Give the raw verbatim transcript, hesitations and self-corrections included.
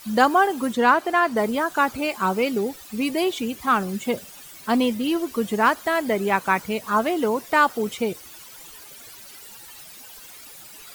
દમણ ગુજરાતના દરિયાકાંઠે આવેલું વિદેશી થાણું છે અને દીવ ગુજરાતના દરિયાકાંઠે આવેલો ટાપુ છે.